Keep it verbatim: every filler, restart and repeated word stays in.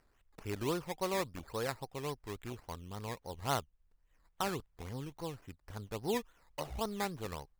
খেলুৱৈসকলৰ বিষয়াসকলৰ প্ৰতি সন্মানৰ অভাৱ আৰু তেওঁলোকৰ সিদ্ধান্তবোৰ অসন্মানজনক